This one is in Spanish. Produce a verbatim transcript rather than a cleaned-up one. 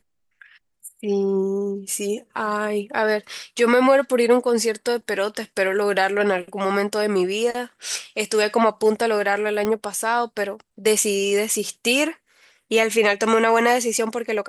Sí, sí, ay, a ver, yo me muero por ir a un concierto de Perota, espero lograrlo en algún momento de mi vida. Estuve como a punto de lograrlo el año pasado, pero decidí desistir y al final tomé una buena decisión porque lo